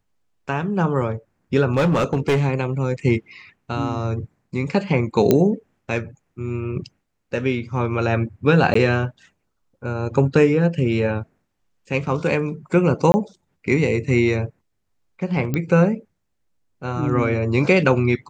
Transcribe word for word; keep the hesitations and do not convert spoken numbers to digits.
Tám năm rồi, chỉ là mới mở công ty hai năm thôi. Thì Ừ. ờ, những khách hàng cũ, tại ừm, tại vì hồi mà làm với lại ờ, ờ, công ty á, thì ờ, sản phẩm tụi em rất là tốt, kiểu vậy thì ờ, khách hàng biết tới. Ờ, rồi Ừ. ờ, những cái đồng nghiệp